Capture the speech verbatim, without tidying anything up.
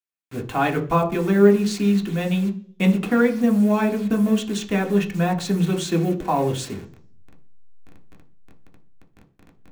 The tide of popularity seized many and carried them wide of the most established maxims of civil policy.